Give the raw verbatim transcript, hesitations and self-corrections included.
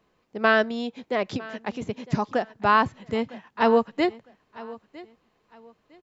then mummy, then I keep I keep saying chocolate bars then I will then I will then I will then